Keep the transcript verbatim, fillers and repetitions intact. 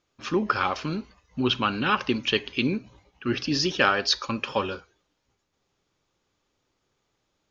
Am Flughafen muss man nach dem Check-in durch die Sicherheitskontrolle.